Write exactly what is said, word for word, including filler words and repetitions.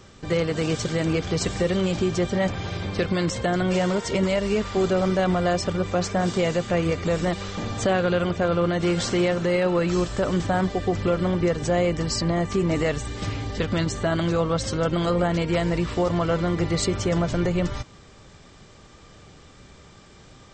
Delede geçirilen gepleşiklerin neticesine Türkmenistan'ın yanğıç energiya budağında malaşırılıp başlayan tiyade proyektlerini sağaların sağlığına değişli yağdaya ve yurtta insan hukuklarının berca edilişine tin ederiz. Türkmenistan'ın yol başçılarının ılan ediyen reformalarının gidişi temasında hem